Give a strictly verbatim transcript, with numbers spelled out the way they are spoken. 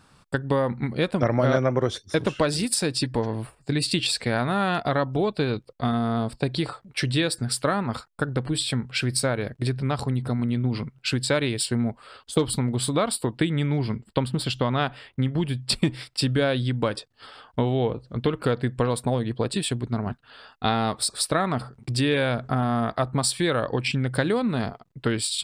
как бы это, Нормально набросил. Эта слушай. позиция, типа, фаталистическая, она работает а, в таких чудесных странах, как, допустим, Швейцария, где ты нахуй никому не нужен. Швейцарии, своему собственному государству, ты не нужен. В том смысле, что она не будет тебя ебать. Вот. Только ты, пожалуйста, налоги плати, все будет нормально. А в, в странах, где а, атмосфера очень накаленная, то есть